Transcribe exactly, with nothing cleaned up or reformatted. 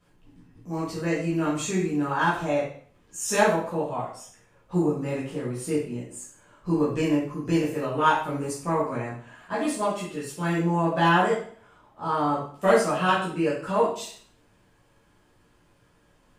Want to let you know, I'm sure you know, I've had several cohorts who were Medicare recipients, who were bene who benefit a lot from this program. I just want you to explain more about it. Uh, first of all, how to be a coach.